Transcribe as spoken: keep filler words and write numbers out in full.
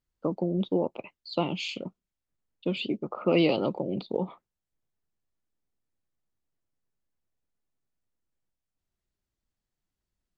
个工作呗，算是就是一个科研的工作。